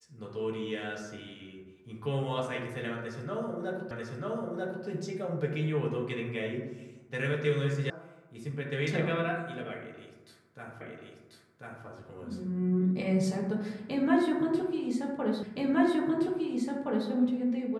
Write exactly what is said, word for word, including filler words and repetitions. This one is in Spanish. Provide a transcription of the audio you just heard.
notorias y incómodas, hay que se levanta y dice, no, una cuestión, no, una cuestión chica, un pequeño botón que tenga ahí, de repente uno dice ya, y siempre te veis la cámara y la apagué, listo, tan fácil, listo, tan fácil como eso. Mm, exacto, es más, yo encuentro que quizás por eso, es más, yo encuentro que quizás por eso hay mucha gente que puede